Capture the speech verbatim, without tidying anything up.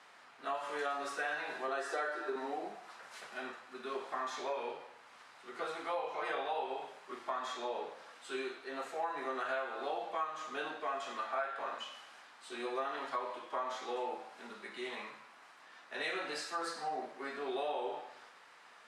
Now for your understanding, when I started the move and we do punch low, because we go here low, we punch low. So you, in a form you're going to have a low punch, middle punch and a high punch. So you're learning how to punch low in the beginning. And even this first move we do low,